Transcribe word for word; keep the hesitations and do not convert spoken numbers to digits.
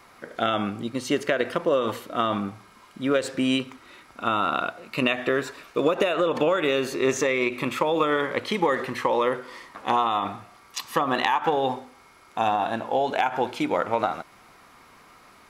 Um, you can see it's got a couple of um, U S B uh, connectors, but what that little board is is a controller, a keyboard controller um, from an Apple, uh, an old Apple keyboard. Hold on.